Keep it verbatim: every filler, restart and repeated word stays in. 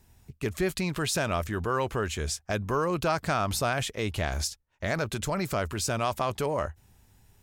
Get fifteen percent off your Burrow purchase at burrow.com slash ACAST and up to twenty-five percent off outdoor.